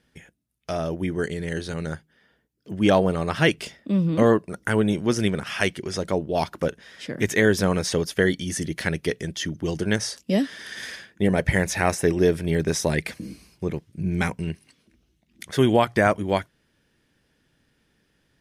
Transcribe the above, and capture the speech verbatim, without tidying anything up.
uh, we were in Arizona, we all went on a hike. Mm-hmm. Or I wouldn't, it wasn't even a hike. It was like a walk, but sure. It's Arizona, so it's very easy to kind of get into wilderness. Yeah. Near my parents' house, they live near this like little mountain. So we walked out, we walked